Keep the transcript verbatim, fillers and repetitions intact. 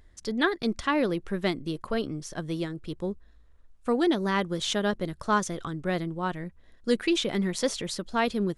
did not entirely prevent the acquaintance of the young people, for when a lad was shut up in a closet on bread and water, Lucretia and her sister supplied him with